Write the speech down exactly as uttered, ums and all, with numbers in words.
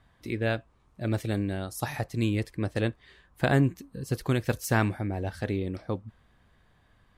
إذا مثلا صحت نيتك مثلا، فأنت ستكون أكثر تسامحا مع الآخرين وحب.